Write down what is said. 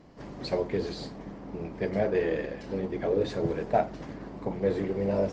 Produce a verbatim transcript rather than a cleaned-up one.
Pensava que és un tema d'un indicador de seguretat. Com més il·luminada